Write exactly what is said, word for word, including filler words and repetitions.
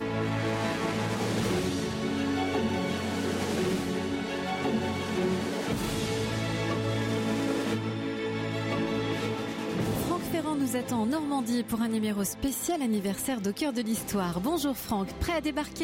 Nous attend en Normandie pour un numéro spécial anniversaire d'Au cœur de l'histoire. Bonjour Franck, prêt à débarquer ?